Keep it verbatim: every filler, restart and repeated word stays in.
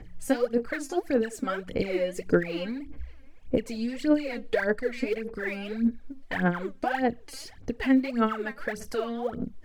So the crystal for this month is green. It's usually a darker shade of green, um, but depending on the crystal,